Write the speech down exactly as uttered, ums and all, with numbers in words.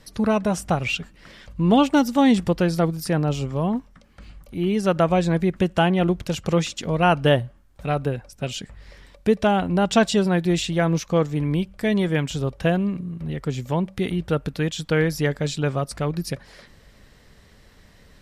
Tu rada starszych. Można dzwonić, bo to jest audycja na żywo i zadawać najpierw pytania lub też prosić o radę. Radę starszych. Pyta, na czacie znajduje się Janusz Korwin-Mikke, nie wiem, czy to ten, jakoś wątpię i zapytuje, czy to jest jakaś lewacka audycja.